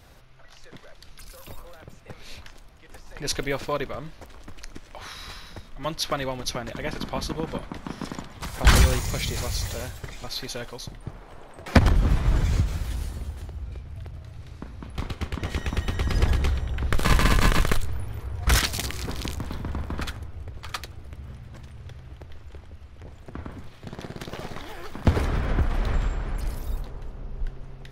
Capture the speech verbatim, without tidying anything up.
This could be a forty bomb. I'm on twenty-one with twenty. I guess it's possible, but I have to really push these last uh, last few circles.